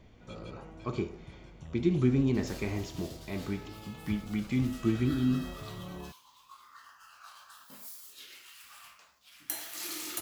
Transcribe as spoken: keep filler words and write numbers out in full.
uh, okay, between breathing in a secondhand smoke and breathe, be, between breathing in